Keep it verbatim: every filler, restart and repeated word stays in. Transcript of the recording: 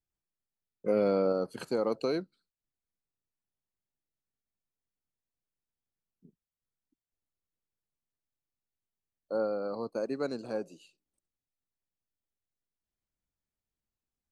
آه في اختيارات طيب. آه هو تقريبا الهادي.